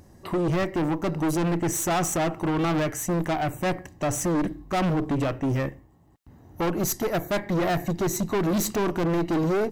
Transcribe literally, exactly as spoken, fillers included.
हुई है कि वक्त गुजरने के साथ साथ कोरोना वैक्सीन का इफेक्ट तासीर कम होती जाती है और इसके इफेक्ट या एफिकेसी को रिस्टोर करने के लिए